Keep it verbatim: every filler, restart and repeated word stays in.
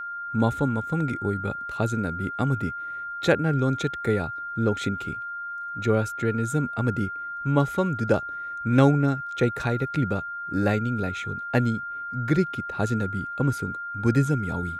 ꯃꯐꯝ ꯃꯐꯝꯒꯤ ꯑꯣꯏꯕ ꯊꯥꯖꯅꯕꯤ ꯑꯃꯗꯤ ꯆꯠꯅ ꯂꯣꯟꯆꯠ ꯀꯌꯥ ꯂꯧꯁꯤꯟꯈꯤ꯫ ꯖꯣꯔꯣꯁꯇ꯭ꯔꯤꯌꯥꯅꯤꯖꯝ ꯑꯃꯗꯤ ꯃꯐꯝꯗꯨꯗ ꯅꯧꯅ ꯆꯩꯈꯥꯏꯔꯛꯂꯤꯕ ꯂꯥꯏꯅꯤꯡ ꯂꯥꯏꯁꯣꯟ ꯑꯅꯤ ꯒ꯭ꯔꯤꯛꯀꯤ ꯊꯥꯖꯅꯕꯤ ꯑꯃꯁꯨꯡ ꯕꯨꯙꯤꯖꯝ ꯌꯥꯎꯏ꯫